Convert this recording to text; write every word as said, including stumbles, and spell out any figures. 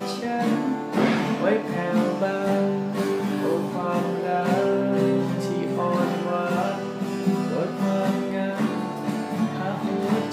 ฉันไว้แผ่วเบาโอ้ความรักที่อ่อนหวานโดยความงาม